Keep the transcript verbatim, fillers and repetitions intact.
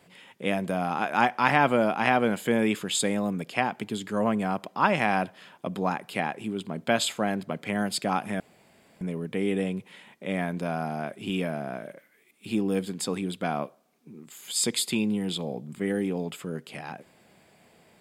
And uh, I, I have a I have an affinity for Salem the cat because growing up, I had a black cat. He was my best friend. My parents got him, and they were dating. And uh, he uh, he lived until he was about sixteen years old. Very old for a cat.